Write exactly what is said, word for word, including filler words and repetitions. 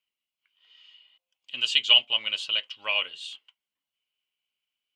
In this example, I'm going to select routers.